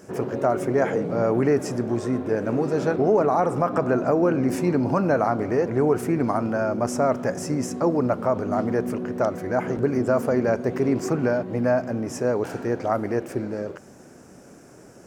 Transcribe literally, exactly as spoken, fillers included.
في القطاع الفلاحي ولاية سيدي بوزيد نموذجا، وهو العرض ما قبل الأول لفيلم هن العاملات اللي هو الفيلم عن مسار تأسيس أول نقابة للعاملات في القطاع الفلاحي، بالإضافة إلى تكريم ثلة من النساء والفتيات العاملات في